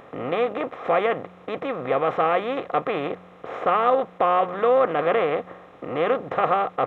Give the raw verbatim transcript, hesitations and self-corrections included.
नेगिब फयद इति व्यवसायी अपि साओ पावलो नगरे निरुद्धः